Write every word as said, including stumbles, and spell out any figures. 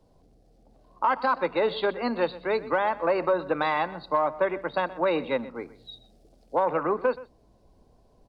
Our topic is, should industry grant labor's demands for a thirty percent wage increase? Walter Rufus.